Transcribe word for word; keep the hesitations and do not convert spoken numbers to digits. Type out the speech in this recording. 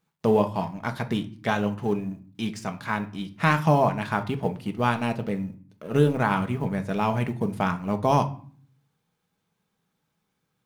ตัวของอคติการลงทุนอีกสำคัญอีกห้าข้อนะครับที่ผมคิดว่าน่าจะเป็นเรื่องราวที่ผมอยากจะเล่าให้ทุกคนฟังแล้วก็